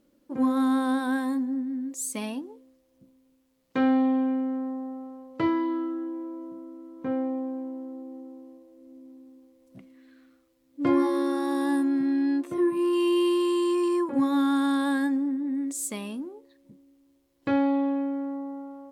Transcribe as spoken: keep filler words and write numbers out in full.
One, sing. One, three, one, sing.